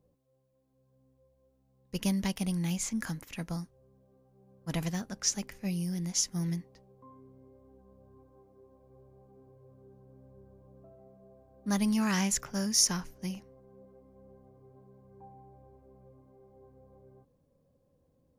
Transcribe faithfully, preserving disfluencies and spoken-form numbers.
Begin by getting nice and comfortable, whatever that looks like for you in this moment. Letting your eyes close softly.